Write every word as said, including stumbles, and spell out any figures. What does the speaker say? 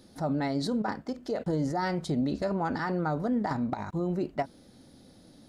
Phẩm này giúp bạn tiết kiệm thời gian chuẩn bị các món ăn mà vẫn đảm bảo hương vị đặc